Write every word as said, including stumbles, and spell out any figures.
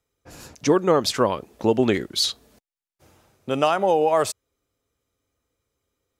Jordan Armstrong, Global News. Nanaimo are